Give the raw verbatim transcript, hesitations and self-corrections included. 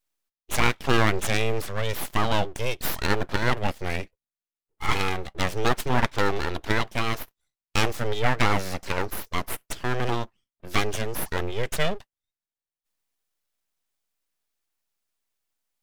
Zach Poole and James Reese fellow geeks on the pod with me. And there's much more to come on the podcast and from your guys' accounts. That's Terminal Vengeance on YouTube.